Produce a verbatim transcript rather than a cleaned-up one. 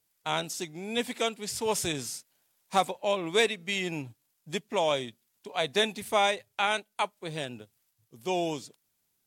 and significant resources have already been deployed to identify and apprehend those